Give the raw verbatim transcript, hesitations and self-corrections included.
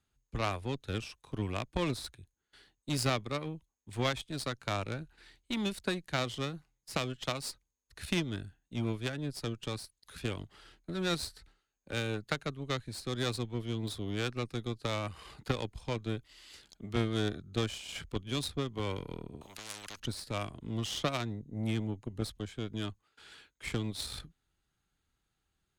prawo też króla Polski i zabrał właśnie za karę i my w tej karze cały czas tkwimy i Łowianie cały czas tkwią. Natomiast e, taka długa historia zobowiązuje, dlatego ta, te obchody były dość podniosłe, bo była uroczysta msza, nie mógł bezpośrednio ksiądz